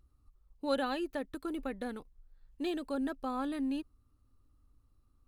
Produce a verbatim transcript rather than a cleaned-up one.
ఓ రాయి తట్టుకొని పడ్డాను. నేను కొన్న పాలన్నీ